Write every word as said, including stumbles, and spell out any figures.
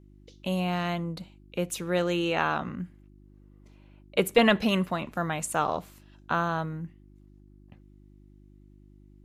and it's really, um, it's been a pain point for myself. Um,